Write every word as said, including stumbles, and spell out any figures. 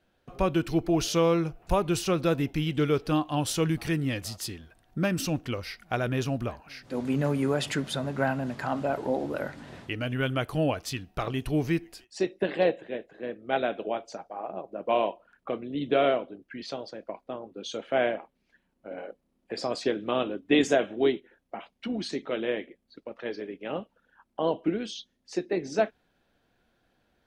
Pas de troupes au sol, pas de soldats des pays de l'OTAN en sol ukrainien, dit-il. Même son de cloche à la Maison-Blanche. Emmanuel Macron a-t-il parlé trop vite? C'est très, très, très maladroit de sa part. D'abord, comme leader d'une puissance importante, de se faire euh, essentiellement le désavouer par tous ses collègues. C'est pas très élégant. En plus, c'est exactement